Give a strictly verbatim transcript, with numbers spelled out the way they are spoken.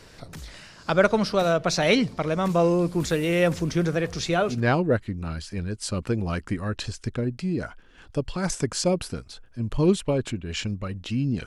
A veure com s'ho ha de passar ell. Parlem amb el conseller en funcions de Drets Socials. Now recognize in it something like the artistic idea, the plastic substance imposed by tradition by genius.